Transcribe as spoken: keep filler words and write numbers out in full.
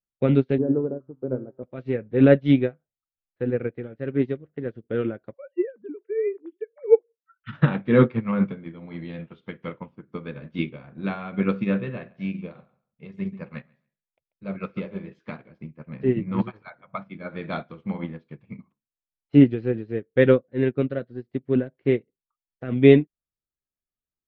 Cuando usted ya logra superar la capacidad de la giga, se le retira el servicio porque ya superó la capacidad de lo que usted pagó. Creo que no he entendido muy bien respecto al concepto de la giga. La velocidad de la giga es de Internet, la velocidad de descargas de Internet, Sí, no yo sé. es la capacidad de datos móviles que tengo. Sí, yo sé, yo sé. Pero en el contrato se estipula que también